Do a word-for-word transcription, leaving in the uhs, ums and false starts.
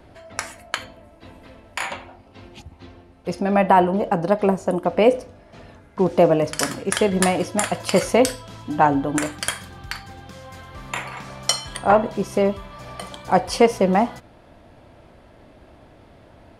इसमें मैं डालूँगी अदरक लहसुन का पेस्ट टू टेबल स्पून, इसे भी मैं इसमें अच्छे से डाल दूँगी। अब इसे अच्छे से मैं